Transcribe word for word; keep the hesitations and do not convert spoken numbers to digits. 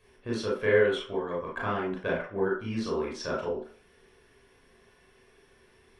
His affairs were of a kind that were easily settled.